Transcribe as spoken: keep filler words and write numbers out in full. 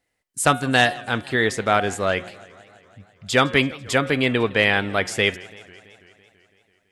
something that I'm curious about is like jumping jumping into a band like Save